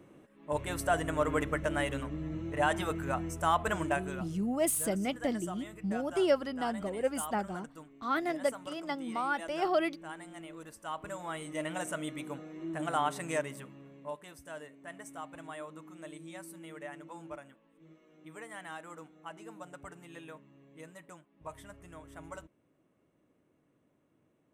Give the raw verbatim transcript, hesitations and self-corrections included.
Okay ഉസ്താദിന്റെ മറുപടി പെട്ടെന്നായിരുന്നു. ರಾಜಿವೆಕ್ಕುಗ ಸ್ಥಾಪನമുണ്ടാക്കുക. ಯು ಎಸ್ ಸೆನೆಟ್ ಅಲ್ಲಿ ಮೋದಿ ಅವರನ್ನ ಗೌರವಿಸಿದಾಗ ಆನಂದಕ್ಕೆ ನಂಗೆ ಮಾತೇ ಹೊರಟ. താനങ്ങനെ ഒരു സ്ഥാപനവുമായി ജനങ്ങളെ സമീപിക്കും തങ്ങൾ ആശങ്ക അറിയിച്ചു. ഓക്കെ ഉസ്താദ് തന്റെ സ്ഥാപനമായ ഒതുക്കുന്ന ലിഹിയ സുന്നയുടെ അനുഭവം പറഞ്ഞു. ഇവിടെ ഞാൻ ആരോടും അധികം ബന്ധപ്പെടുന്നില്ലല്ലോ, എന്നിട്ടും ഭക്ഷണത്തിനോ ശമ്പള